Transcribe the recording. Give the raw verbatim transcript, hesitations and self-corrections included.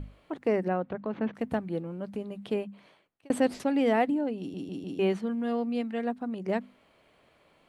porque la otra cosa es que también uno tiene que, que ser solidario y, y es un nuevo miembro de la familia,